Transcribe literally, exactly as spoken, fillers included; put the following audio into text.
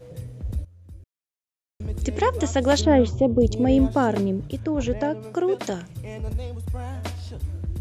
Ты правда соглашаешься быть моим парнем? И тоже так круто.